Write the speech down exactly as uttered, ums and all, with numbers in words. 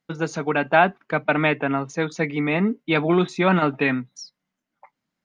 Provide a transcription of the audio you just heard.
de seguretat que permeten el seu seguiment i evolució en el temps.